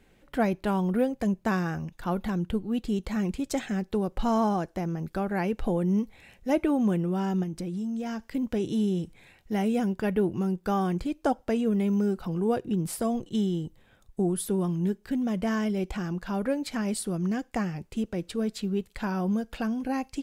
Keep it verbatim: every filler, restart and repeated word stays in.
ไตร่ตรองเรื่องต่างๆเขาทำทุกวิธีทางที่จะหาตัวพ่อแต่มันก็ไร้ผลและดูเหมือนว่ามันจะยิ่งยากขึ้นไปอีกและยังกระดูกมังกรที่ตกไปอยู่ในมือของลั่วหวินซ่งอีกอู่ซวงนึกขึ้นมาได้เลยถามเขาเรื่องชายสวมหน้ากากที่ไปช่วยชีวิตเขาเมื่อครั้งแรกที่